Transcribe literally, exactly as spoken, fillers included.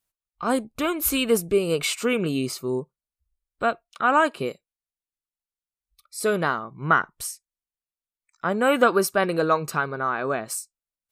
I don't see this being extremely useful, but I like it. So now, maps. I know that we're spending a long time on iOS,